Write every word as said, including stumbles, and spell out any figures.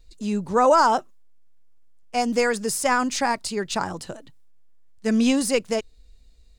you grow up and there's the soundtrack to your childhood, the music that